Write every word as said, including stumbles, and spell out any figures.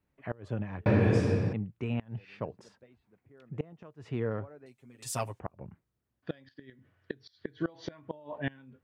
Arizona activist named Dan Schultz. Dan Schultz is here to solve a problem. Thanks, Steve. It's it's real simple, and